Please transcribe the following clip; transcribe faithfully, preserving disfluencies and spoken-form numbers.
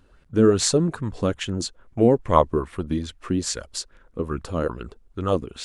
There are some complexions more proper for these precepts of retirement than others.